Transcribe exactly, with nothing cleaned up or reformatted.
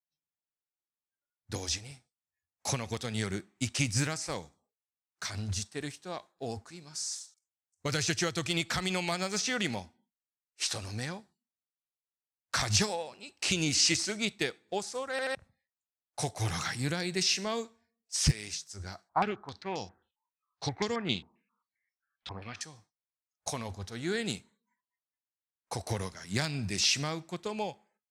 同時にこのことによる生きづらさを感じている人は多くいます。私たちは時に神の眼差しよりも人の目を過剰に気にしすぎて恐れ、心が揺らいでしまう性質があることを心に留めましょう。このことゆえに心が病んでしまうことも